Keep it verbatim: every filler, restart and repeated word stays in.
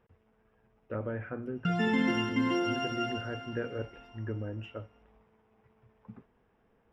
Dabei handelt es sich um die Angelegenheiten der örtlichen Gemeinschaft.